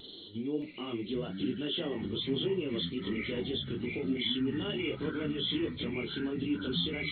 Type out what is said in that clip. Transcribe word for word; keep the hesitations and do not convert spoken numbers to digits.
С Днем Ангела. Перед началом богослужения воспитанники Одесской духовной семинарии во главе с ректором архимандритом Серафимом